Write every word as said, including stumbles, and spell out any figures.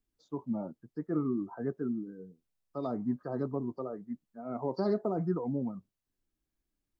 السخنه، تفتكر الحاجات اللي طالعه جديد؟ في حاجات برضه طالعه جديد يعني، هو في حاجات طالعه جديد عموما.